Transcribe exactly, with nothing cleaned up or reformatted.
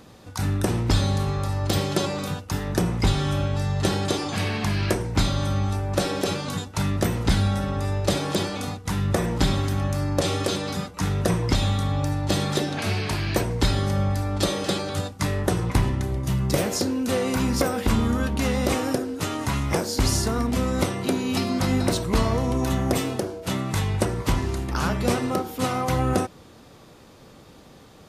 Dancing days are here again as the summer evenings grow. I got my flower.